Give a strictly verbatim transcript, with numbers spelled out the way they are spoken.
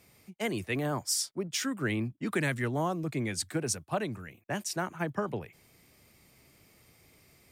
anything else. With TruGreen, you can have your lawn looking as good as a putting green. That's not hyperbole.